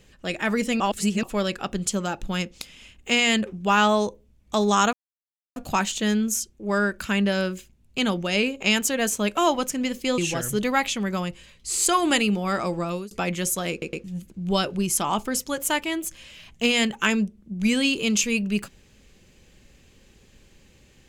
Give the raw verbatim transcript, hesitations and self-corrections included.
like everything all for like up until that point. And while a lot of questions were kind of in a way answered as to like, oh, what's gonna be the field, sure. what's the direction we're going, so many more arose by just like what we saw for split seconds. And I'm really intrigued because